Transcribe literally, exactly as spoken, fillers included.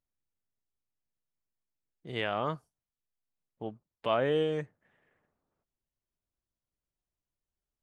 Ja, wobei,